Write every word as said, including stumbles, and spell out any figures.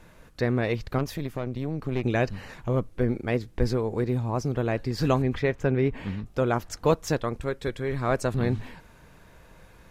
Da haben wir echt ganz viele, vor allem die jungen Kollegen, Leute, mhm. aber bei, bei so alten Hasen oder Leute, die so lange im Geschäft sind wie ich, mhm. da läuft es Gott sei Dank, toll, toll, toll, hau jetzt auf neuen. Mhm.